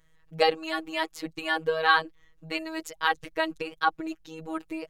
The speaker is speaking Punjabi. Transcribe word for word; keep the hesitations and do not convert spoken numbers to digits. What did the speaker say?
ਗਰਮੀਆਂ ਦੀਆਂ ਛੁੱਟੀਆਂ ਦੌਰਾਨ ਦਿਨ ਵਿੱਚ ਅੱਠ ਘੰਟੇ ਆਪਣੇ ਕੀਬੋਰਡ 'ਤੇ